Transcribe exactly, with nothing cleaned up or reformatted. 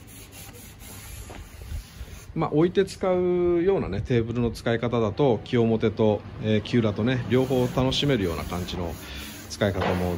まあ、置いて使うようなねテーブルの使い方だと、木表と、えー、木裏とね両方楽しめるような感じの使い方も